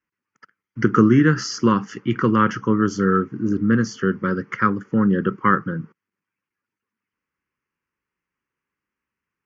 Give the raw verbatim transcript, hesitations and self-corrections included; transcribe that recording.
The Goleta Slough Ecological Reserve is administered by the California Department.